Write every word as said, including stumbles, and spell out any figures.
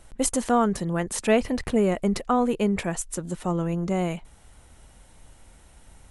Mister Thornton went straight and clear into all the interests of the following day.